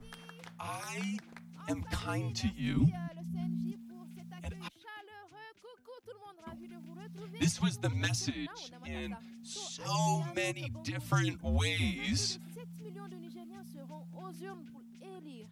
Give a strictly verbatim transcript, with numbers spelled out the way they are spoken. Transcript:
I am kind to you. And I, this was the message in so many different ways.